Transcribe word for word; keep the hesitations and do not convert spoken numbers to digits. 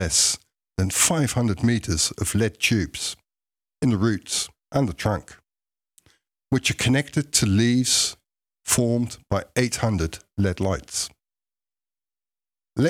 less than five hundred meters of lead tubes in the roots and the trunk, which are connected to leaves formed by eight hundred lead lights. Lead